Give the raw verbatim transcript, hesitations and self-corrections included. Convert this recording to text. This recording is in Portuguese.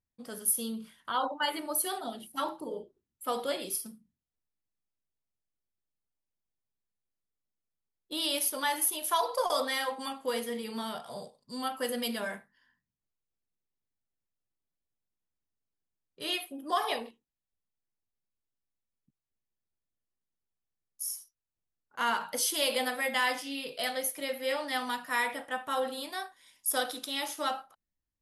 assim, algo mais emocionante. Faltou. Faltou isso. Isso, mas assim, faltou, né? Alguma coisa ali, uma, uma coisa melhor. E morreu. Ah, chega, na verdade, ela escreveu, né, uma carta para Paulina, só que quem achou a